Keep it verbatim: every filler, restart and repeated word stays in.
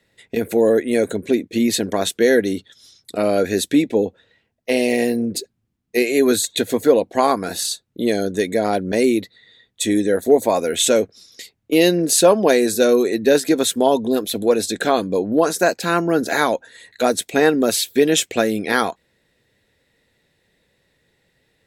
and for, you know, complete peace and prosperity of his people. And it was to fulfill a promise, you know, that God made to their forefathers. So in some ways, though, it does give a small glimpse of what is to come. But once that time runs out, God's plan must finish playing out.